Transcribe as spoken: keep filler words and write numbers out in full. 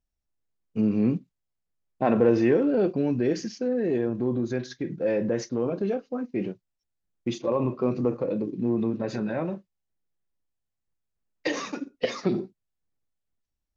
Uhum. Ah, no Brasil, com um desses, você- eu dou duzentos, qui- é, dez quilômetros já foi, filho. Pistola no canto da, ca- do, no, no- na janela.